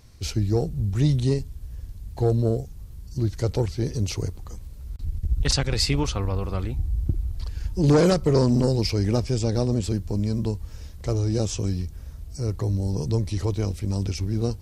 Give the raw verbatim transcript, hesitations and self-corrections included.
yo brille como Luis catorce en su época. ¿Es agresivo Salvador Dalí? Lo era, pero no lo soy. Gracias a Gala me estoy poniendo, cada día soy eh, como Don Quijote al final de su vida.